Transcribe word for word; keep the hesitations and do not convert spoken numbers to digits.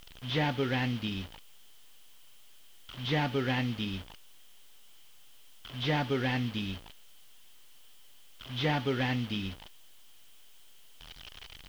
Jabarandi, Jabarandi, Jabarandi, Jabarandi.